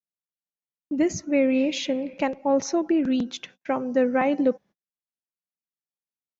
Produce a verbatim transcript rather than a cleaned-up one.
This variation can also be reached from the Rye Loop.